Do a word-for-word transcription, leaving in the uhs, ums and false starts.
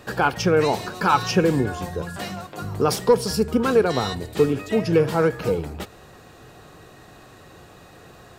Carcere rock, carcere musica. La scorsa settimana eravamo con il pugile Hurricane.